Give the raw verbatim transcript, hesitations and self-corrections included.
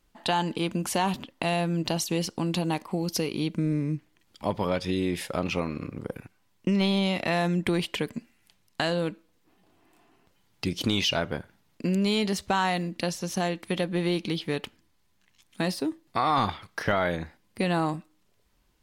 dann eben gesagt, ähm, dass wir es unter Narkose eben operativ anschauen will. Nee, ähm, durchdrücken. Also die Kniescheibe. Nee, das Bein, dass es halt wieder beweglich wird. Weißt du? Ah, geil. Genau.